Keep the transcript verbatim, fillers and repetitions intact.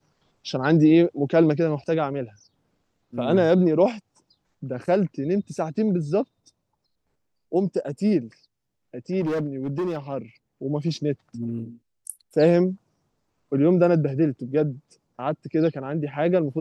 عشان عندي ايه مكالمه كده محتاج اعملها. فانا امم يا ابني رحت دخلت نمت ساعتين بالظبط، قمت قتيل قتيل يا ابني، والدنيا حر ومفيش نت، امم فاهم؟ واليوم ده انا اتبهدلت بجد. قعدت كده كان عندي حاجه المفروض